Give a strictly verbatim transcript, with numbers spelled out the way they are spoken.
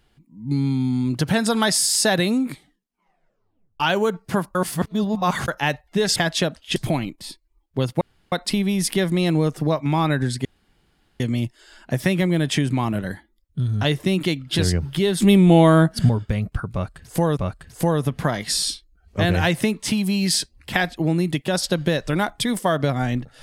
Mm, depends on my setting. I would prefer Formula Bar at this catch-up point with what, what T Vs give me and with what monitors give, give me. I think I'm going to choose monitor. Mm-hmm. I think it just gives me more. It's more bang per buck for buck for the price, okay. And I think T Vs catch will need to gust a bit. They're not too far behind,